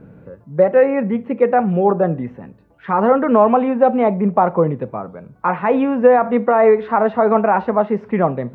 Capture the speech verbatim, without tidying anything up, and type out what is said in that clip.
ব্যাটারির দিক থেকে এটা মোর দ্যান ডিসেন্ট। সাধারণত নর্মাল ইউজে আপনি একদিন পার করে নিতে পারবেন, আর হাই ইউজে আপনি প্রায় সাড়ে ছয় ঘন্টার আশেপাশে স্ক্রিন অন টাইম